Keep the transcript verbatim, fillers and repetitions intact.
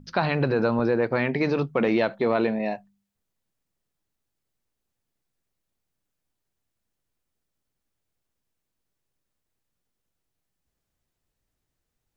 उसका हिंट दे दो मुझे, देखो हिंट की जरूरत पड़ेगी आपके वाले में यार।